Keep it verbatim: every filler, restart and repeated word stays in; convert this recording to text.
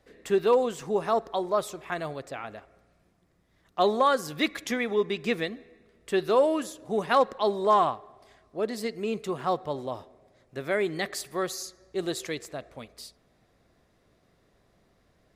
to those who help Allah subhanahu wa ta'ala. Allah's victory will be given to those who help Allah. What does it mean to help Allah? The very next verse illustrates that point.